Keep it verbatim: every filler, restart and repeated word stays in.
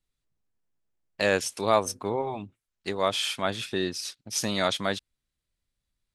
É, se tu rasgou, eu acho mais difícil. Assim, eu acho mais